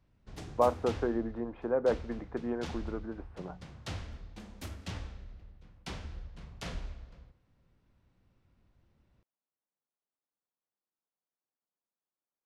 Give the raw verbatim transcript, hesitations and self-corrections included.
Varsa söyleyebileceğim bir şeyler, belki birlikte bir yemek uydurabiliriz sana.